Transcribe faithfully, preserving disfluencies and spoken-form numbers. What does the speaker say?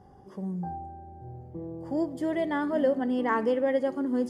খুন। খুব জোরে না হলেও মানে এর আগের বারে যখন হয়েছিল